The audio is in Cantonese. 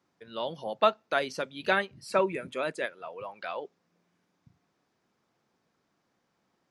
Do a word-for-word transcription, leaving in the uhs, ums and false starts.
元朗河北第十二街收養咗一隻流浪狗